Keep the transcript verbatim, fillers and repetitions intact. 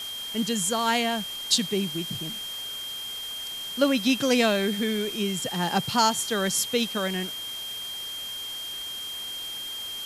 and desire to be with him. Louis Giglio, who is a pastor, a speaker, and an